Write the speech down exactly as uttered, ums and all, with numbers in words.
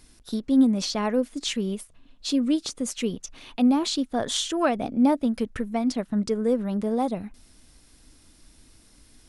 Keeping in the shadow of the trees, she reached the street, and now she felt sure that nothing could prevent her from delivering the letter.